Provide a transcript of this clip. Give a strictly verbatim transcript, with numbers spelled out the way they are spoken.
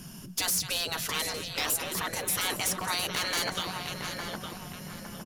just being a friend, asking for consent is great, and then